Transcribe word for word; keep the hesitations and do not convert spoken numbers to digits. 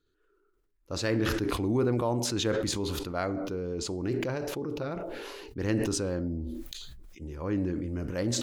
Das ist eigentlich der Clou an dem Ganzen. Das ist etwas, was es auf der Welt äh, so nicht gegeben hat vorher. Wir haben das ähm, in, ja, in, in einem Brainstorm